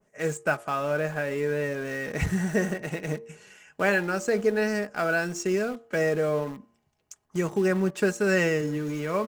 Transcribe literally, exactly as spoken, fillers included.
estafadores ahí de... de... Bueno, no sé quiénes habrán sido, pero yo jugué mucho ese de Yu-Gi-Oh!